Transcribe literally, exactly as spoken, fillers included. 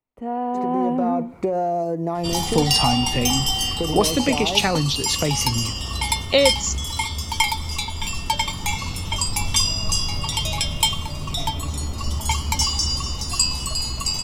It's going to be about uh, nine inches. Full-time thing. Pretty What's the biggest size. challenge that's facing you? It's...